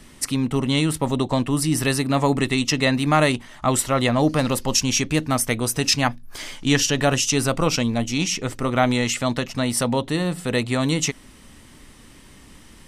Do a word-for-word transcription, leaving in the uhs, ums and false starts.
W turnieju z powodu kontuzji zrezygnował Brytyjczyk Andy Murray. Australian Open rozpocznie się piętnastego stycznia. I jeszcze garść zaproszeń na dziś w programie świątecznej soboty w regionie.